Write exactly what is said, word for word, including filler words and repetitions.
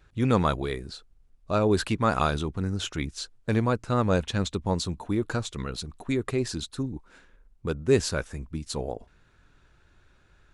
You know my ways. I always keep my eyes open in the streets, and in my time I have chanced upon some queer customers and queer cases too. But this, I think, beats all.